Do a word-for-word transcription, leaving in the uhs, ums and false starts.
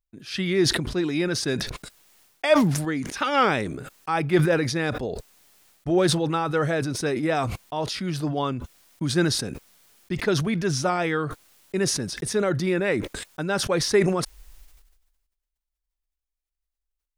she is completely innocent. Every time I give that example, boys will nod their heads and say, yeah, I'll choose the one who's innocent. Because we desire innocence. It's in our D N A. And that's why Satan wants